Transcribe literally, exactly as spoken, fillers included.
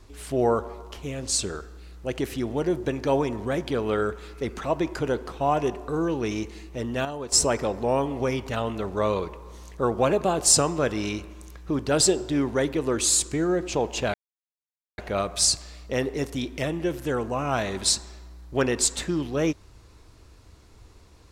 for cancer. Like if you would have been going regular, they probably could have caught it early, and now it's like a long way down the road. Or what about somebody who doesn't do regular spiritual checkups, and at the end of their lives, when it's too late,